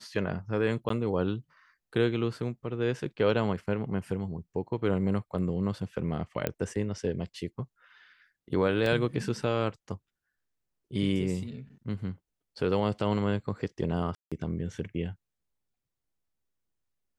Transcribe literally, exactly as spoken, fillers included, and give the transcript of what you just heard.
funciona. O sea, de vez en cuando igual creo que lo usé un par de veces, que ahora me enfermo, me enfermo muy poco, pero al menos cuando uno se enferma fuerte, así, no sé, más chico, igual es algo que se Ujú. usaba harto. Es que Y sí. ujú, sobre todo cuando estaba uno medio congestionado, así también servía.